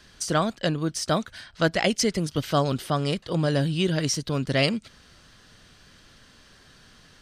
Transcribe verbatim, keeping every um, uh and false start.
straat in Woodstock wat 'n uitsettingsbevel ontvang het om hulle huurhuise te ontruim.